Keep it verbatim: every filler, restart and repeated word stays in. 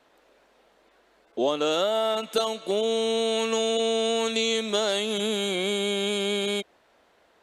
ولا تقولوا لمن